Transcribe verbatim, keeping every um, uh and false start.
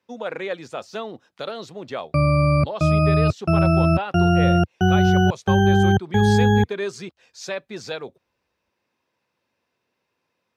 Uma realização transmundial. Nosso endereço para contato é Caixa Postal dezoito mil cento e treze, C E P zero